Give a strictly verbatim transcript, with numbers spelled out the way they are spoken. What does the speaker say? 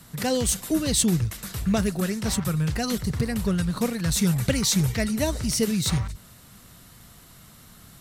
Mercados VSur. Más de cuarenta supermercados te esperan con la mejor relación, precio, calidad y servicio.